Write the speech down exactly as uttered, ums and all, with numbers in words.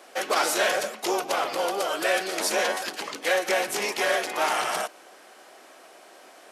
pàṣẹ kó bà mọ́ wọn lẹ́nu iṣẹ́ gẹ́gẹ́ tí kẹ́ gbà.